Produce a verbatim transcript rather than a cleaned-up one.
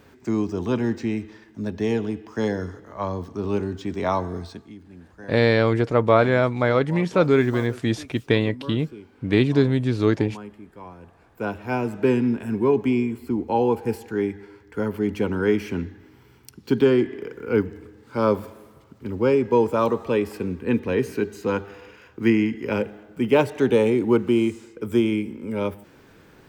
through the liturgy and the daily prayer of the liturgy, the hours and evening prayer. É, onde eu trabalho é a maior administradora de benefícios que tem aqui desde dois mil e dezoito. A gente... that has been and will be through all of history to every generation. Today, I have, in a way, both out of place and in place. It's uh, the uh, the yesterday would be the uh,